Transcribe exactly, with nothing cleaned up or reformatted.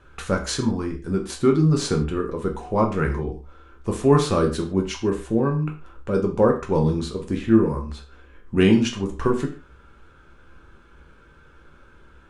facsimile, and it stood in the center of a quadrangle, the four sides of which were formed by the bark dwellings of the Hurons, ranged with perfect